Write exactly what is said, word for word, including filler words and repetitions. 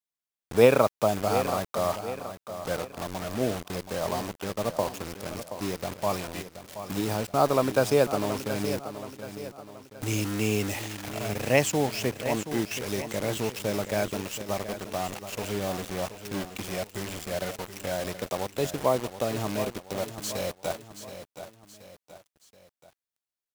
verrattain vähän aikaa verrattuna monen muuhun tieteenalaan, mutta joka tapauksessa niistä tiedetään paljon. Niin, niin ihan jos me ajatellaan mitä sieltä nousee, niin, niin, niin resurssit on yksi, eli resursseilla käytännössä tarkoitetaan sosiaalisia, psyykkisiä, fyysisiä resursseja, eli tavoitteisiin vaikuttaa ihan merkittävästi se, että